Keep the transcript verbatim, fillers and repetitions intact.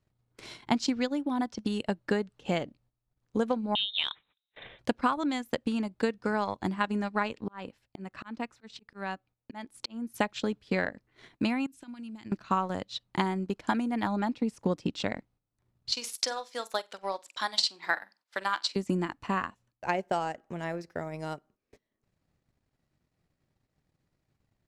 And she really wanted to be a good kid, live a moral life. The problem is that being a good girl and having the right life in the context where she grew up meant staying sexually pure, marrying someone you met in college, and becoming an elementary school teacher. She still feels like the world's punishing her for not choosing that path. I thought when I was growing up